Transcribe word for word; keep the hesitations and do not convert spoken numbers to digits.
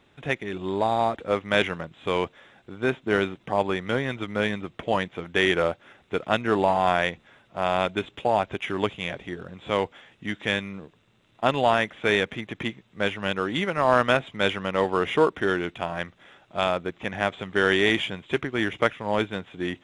to take a lot of measurements. So this, there's probably millions of millions of points of data that underlie uh, this plot that you're looking at here. And so you can, unlike, say, a peak-to-peak measurement or even an R M S measurement over a short period of time uh, that can have some variations, typically your spectral noise density